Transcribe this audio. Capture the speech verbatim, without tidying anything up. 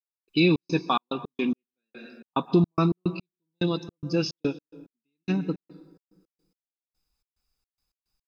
के उससे पावर को जनरेट करे। अब तुम मान लो कि तुम्हें मतलब जस्ट देना है तो